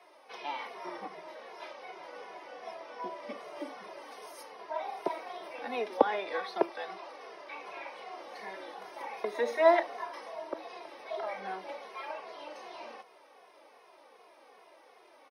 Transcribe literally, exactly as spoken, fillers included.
I need light or something. Is this it? Oh no.